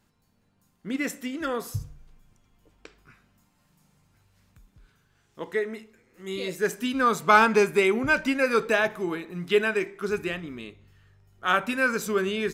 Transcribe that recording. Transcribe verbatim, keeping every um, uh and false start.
¡Mi destinos! Ok, mi, mis ¿Qué? destinos van desde una tienda de otaku llena de cosas de anime a tiendas de souvenirs